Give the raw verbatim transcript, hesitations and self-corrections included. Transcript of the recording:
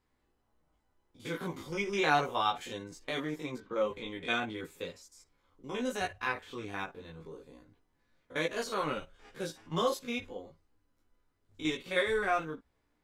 You're completely out of options, everything's broken, you're down to your fists. When does that actually happen in Oblivion? Right? That's what I want to know. Because most people either carry around